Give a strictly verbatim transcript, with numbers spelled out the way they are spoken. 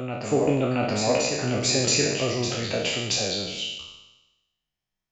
Fou condemnat a mort en absència de les autoritats franceses.